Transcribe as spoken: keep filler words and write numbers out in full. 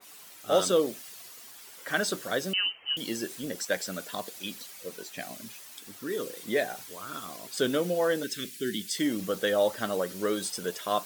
Um, also, kind of surprising, is it Phoenix deck's in the top eight of this challenge. Really? Yeah. Wow. So no more in the top thirty-two, but they all kind of like rose to the top